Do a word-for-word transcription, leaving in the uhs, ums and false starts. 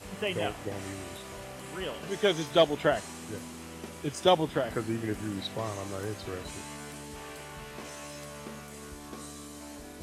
Say no. Really? Because it's double track. Yeah. It's double track. Because even if you respond, I'm not interested.